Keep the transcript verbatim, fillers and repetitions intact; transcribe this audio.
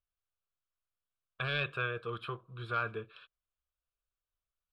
Evet, evet, o çok güzeldi.